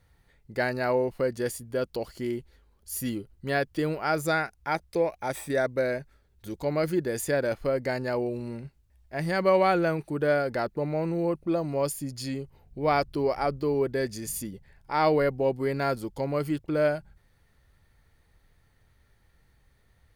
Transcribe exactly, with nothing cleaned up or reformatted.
ganyawo ƒe dzeside tɔxɛ si míate ŋu azã atɔ afia be dukɔmevi ɖe sia ɖe ƒe ganyawo ŋu. Ehiã be woalé ŋku ɖe gakpɔmɔnuwo kple mɔ si dzi woato ado wo ɖe dzi si awɔe bɔbɔe na dukɔmevi kple